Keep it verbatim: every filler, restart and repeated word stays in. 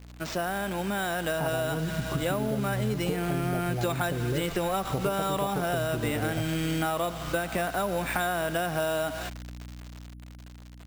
الإنسان ما لها يومئذ تحدث أخبارها بأن ربك أوحى لها